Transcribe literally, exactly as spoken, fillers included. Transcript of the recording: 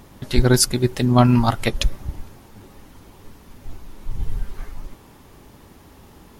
Take risk within one market.